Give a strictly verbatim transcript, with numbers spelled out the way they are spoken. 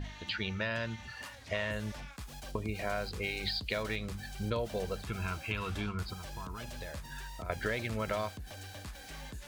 the Tree Man, and well, he has a scouting noble that's going to have Hail of Doom that's on the far right there. Uh, Dragon went off